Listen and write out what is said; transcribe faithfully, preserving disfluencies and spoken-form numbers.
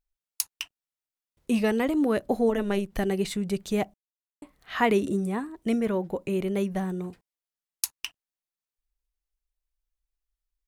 igana rĩmwe ũhũre maita na gĩcunjĩ kĩa harĩ inya nĩ mĩrongo ĩrĩ na ithano.